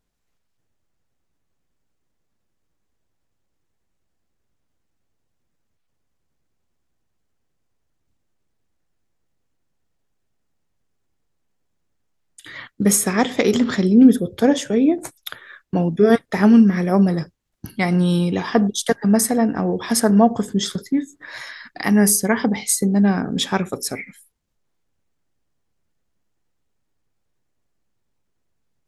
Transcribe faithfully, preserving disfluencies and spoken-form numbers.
بس عارفة ايه اللي مخليني متوترة شوية؟ موضوع التعامل مع العملاء. يعني لو حد اشتكى مثلا او حصل موقف مش لطيف، انا الصراحة بحس ان انا مش هعرف اتصرف.